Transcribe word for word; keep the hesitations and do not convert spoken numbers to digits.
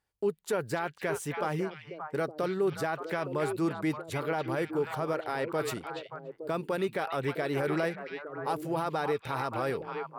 उच्च जातका सिपाही र तल्लो जातका मजदुरबिच झगडा भएको खबर आएपछि कम्पनीका अधिकारीहरूलाई अफवाहबारे थाहा भयो।